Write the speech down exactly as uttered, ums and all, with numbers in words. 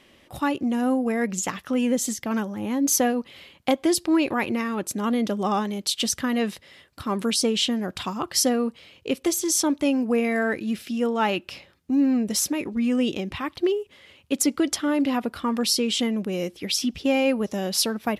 quite know where exactly this is going to land. So at this point right now, it's not into law and it's just kind of conversation or talk. So if this is something where you feel like, mm, this might really impact me, it's a good time to have a conversation with your C P A, with a certified